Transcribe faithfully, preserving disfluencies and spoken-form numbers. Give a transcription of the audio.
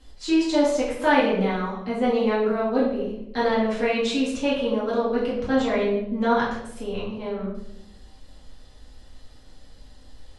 She's just excited now, as any young girl would be, and I'm afraid she's taking a little wicked pleasure in not seeing him.